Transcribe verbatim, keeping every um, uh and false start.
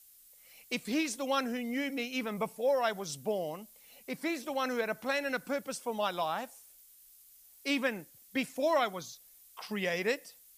if He's the one who knew me even before I was born, if He's the one who had a plan and a purpose for my life, even before I was created,